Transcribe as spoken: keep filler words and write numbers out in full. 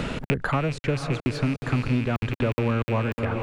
It caught us just as we sent the company down to Delaware water gap.